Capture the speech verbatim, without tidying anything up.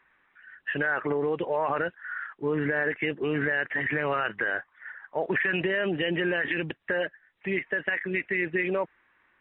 Şunaqa oldu, ahırı özleri kelip özleri teklep vardı. O uşandym janjallashib bitta tugishda sakkiz yigittegina